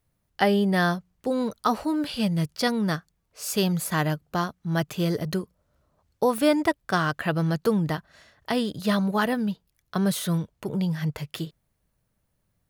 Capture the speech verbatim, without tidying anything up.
ꯑꯩꯅ ꯄꯨꯡ ꯑꯍꯨꯝ ꯍꯦꯟꯅ ꯆꯪꯅ ꯁꯦꯝ ꯁꯥꯔꯛꯄ ꯃꯊꯦꯜ ꯑꯗꯨ ꯑꯣꯚꯦꯟꯗ ꯀꯥꯈ꯭ꯔꯕ ꯃꯇꯨꯡꯗ ꯑꯩ ꯌꯥꯝ ꯋꯥꯔꯝꯃꯤ ꯑꯃꯁꯨꯡ ꯄꯨꯛꯅꯤꯡ ꯍꯟꯊꯈꯤ꯫